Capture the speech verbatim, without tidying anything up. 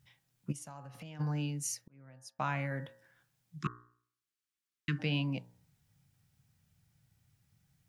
We saw the families. We were inspired by camping